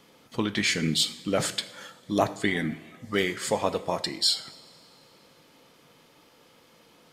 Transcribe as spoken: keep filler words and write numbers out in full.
politicians left Latvian way for other parties.